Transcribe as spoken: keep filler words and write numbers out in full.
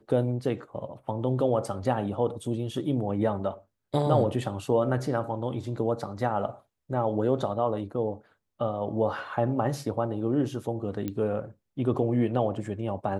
跟这个房东跟我涨价以后的租金是一模一样的。那我就想说，那既然房东已经给我涨价了，那我又找到了一个呃我还蛮喜欢的一个日式风格的一个一个公寓，那我就决定要搬。